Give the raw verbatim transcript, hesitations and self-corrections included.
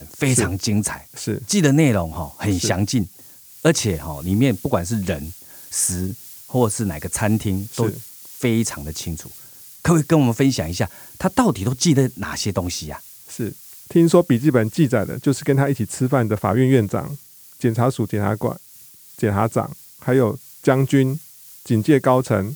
非常精彩，是记的内容哈很详尽，而且哈里面不管是人、食或是哪个餐厅都非常的清楚。可不可以跟我们分享一下，他到底都记得哪些东西呀、啊？是听说笔记本记载的就是跟他一起吃饭的法院院长、检察署检察官、检察长，还有将军、警界高层、